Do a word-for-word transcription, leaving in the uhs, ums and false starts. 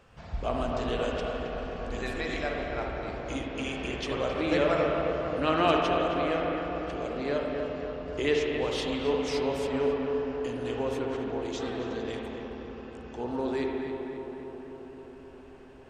Va a mantenerla nel medio largo plazo. Y, y Echevarría, no, no, Echevarría, Echevarría es o ha sido socio en negocios futbolísticos de Deco, con lo de